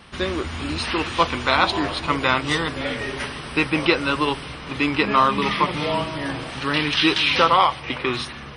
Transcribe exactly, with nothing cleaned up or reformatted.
Thing, but these little fucking bastards come down here and they've been getting their little, they've been getting our little fucking drainage ditch shut off because